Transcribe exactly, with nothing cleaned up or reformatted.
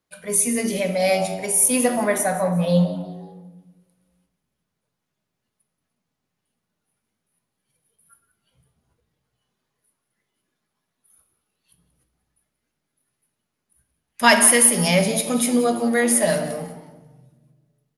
precisa de remédio, precisa conversar com alguém. Pode ser assim, aí a gente continua conversando.